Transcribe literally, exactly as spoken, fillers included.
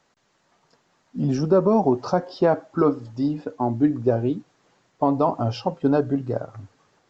Il joue d'abord au Trakia Plovdiv en Bulgarie pendant un championnat bulgare.